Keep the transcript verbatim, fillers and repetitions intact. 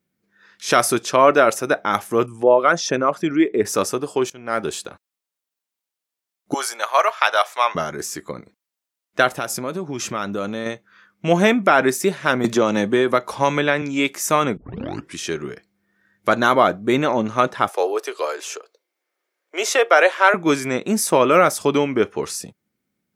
شصت و چهار درصد افراد واقعا شناختی روی احساسات خودشون نداشتن. گزینه‌ها رو هدفمند بررسی کنید. در تصمیمات هوشمندانه مهم بررسی همه جانبه و کاملا یکسان پیش روه و نباید بین آنها تفاوتی قائل شد. میشه برای هر گزینه این سوالا رو از خودمون بپرسیم.